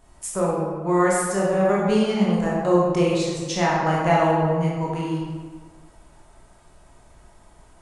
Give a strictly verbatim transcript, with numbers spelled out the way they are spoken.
It's the worst I've ever been in with an audacious chap like that old Nickleby.